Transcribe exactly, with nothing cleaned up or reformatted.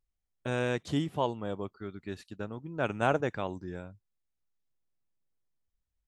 Ee, keyif almaya bakıyorduk eskiden. O günler nerede kaldı ya?